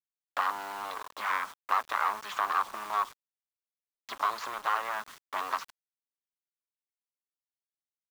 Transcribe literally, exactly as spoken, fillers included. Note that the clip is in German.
dann ja, bleibt ja eigentlich dann auch nur noch die Bronzemedaille, wenn das